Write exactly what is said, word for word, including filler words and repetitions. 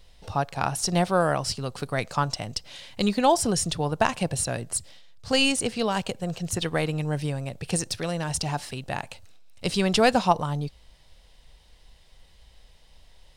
podcast and everywhere else you look for great content. And you can also listen to all the back episodes. Please, if you like it, then consider rating and reviewing it, because it's really nice to have feedback. If you enjoy the hotline, you